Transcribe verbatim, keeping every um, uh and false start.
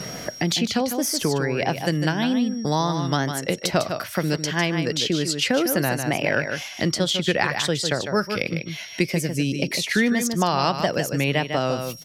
And she, and she tells, tells the story of the nine long months it took from the time that she was chosen as mayor until she could actually start working because of the extremist mob that was made up of